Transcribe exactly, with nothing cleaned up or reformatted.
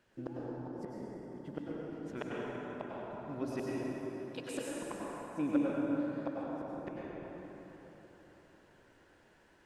Tipo, você. O que, que você. Sim,